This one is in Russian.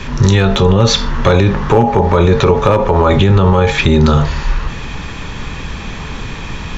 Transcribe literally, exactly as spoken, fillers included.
Нет, у нас болит попа, болит рука, помоги нам, Афина.